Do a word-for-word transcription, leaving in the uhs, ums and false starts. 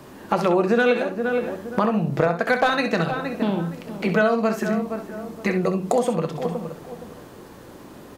అసలు ఒరిజినల్గా మనం బ్రతకటానికి తినాలి. ఇప్పుడు ఎలా ఉంది పరిస్థితి? తినడం కోసం బ్రతుకుతాం.